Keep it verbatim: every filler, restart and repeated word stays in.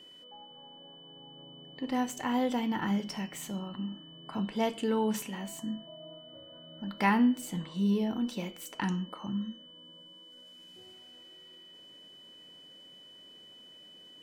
Du darfst all deine Alltagssorgen komplett loslassen und ganz im Hier und Jetzt ankommen.